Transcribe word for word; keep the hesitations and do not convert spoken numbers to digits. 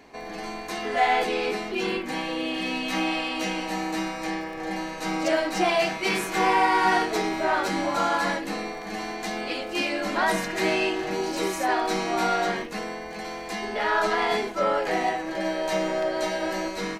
Let it be me. Don't take this heaven from one. If you must cling to someone, now and forever.